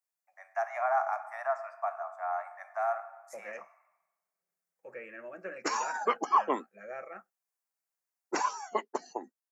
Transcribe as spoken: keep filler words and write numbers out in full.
intentar llegar a acceder a su espalda, o sea, intentar... Sí, ok, eso. Ok, en el momento en el que baja la, la garra,